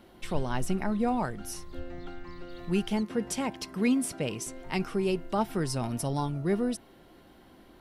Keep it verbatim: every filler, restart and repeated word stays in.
neutralizing our yards. We can protect green space and create buffer zones along rivers